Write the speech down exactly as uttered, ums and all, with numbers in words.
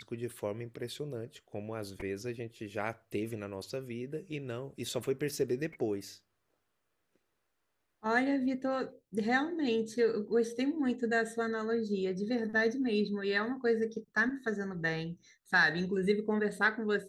de forma impressionante, como às vezes a gente já teve na nossa vida e não, e só foi perceber depois. Olha, Vitor, realmente eu gostei muito da sua analogia, de verdade mesmo, e é uma coisa que está me fazendo bem, sabe? Inclusive, conversar com você